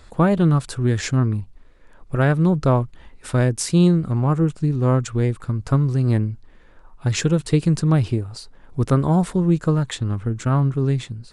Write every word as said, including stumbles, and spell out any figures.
quiet enough to reassure me, but I have no doubt if I had seen a moderately large wave come tumbling in, I should have taken to my heels, with an awful recollection of her drowned relations.